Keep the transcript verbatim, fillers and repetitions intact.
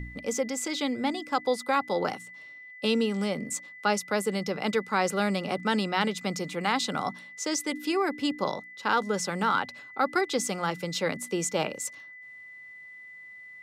is a decision many couples grapple with. Amy Linz, Vice President of Enterprise Learning at Money Management International, says that fewer people, childless or not, are purchasing life insurance these days.